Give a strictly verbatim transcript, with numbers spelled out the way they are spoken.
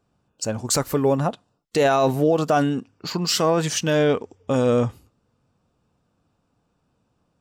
seinen Rucksack verloren hat. Der wurde dann schon relativ schnell äh,